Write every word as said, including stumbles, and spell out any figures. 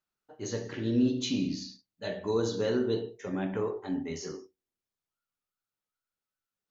is a creamy cheese that goes well with tomato and basil.